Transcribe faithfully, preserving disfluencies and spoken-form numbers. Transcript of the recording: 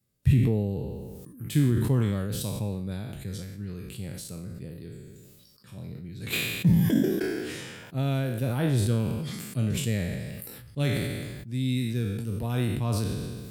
people, two recording artists, I'll call them that because I really can't stomach the idea of calling it music. uh, that I just don't understand. Like the the the body positive